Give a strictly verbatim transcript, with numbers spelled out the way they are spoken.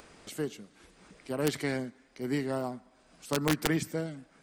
Desfecho. Queréis que, que diga estoy moi triste,